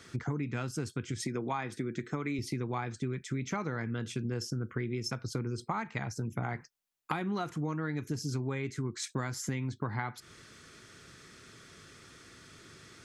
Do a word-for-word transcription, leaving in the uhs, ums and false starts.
Cody does this, but you see the wives do it to Cody. You see the wives do it to each other. I mentioned this in the previous episode of this podcast. In fact, I'm left wondering if this is a way to express things perhaps